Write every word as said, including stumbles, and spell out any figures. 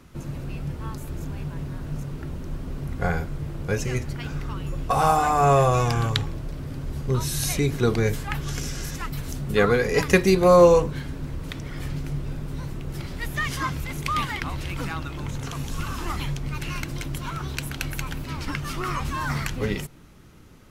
Ah, parece que... ¡Ah! Oh, un cíclope. Ya, pero este tipo... Oye.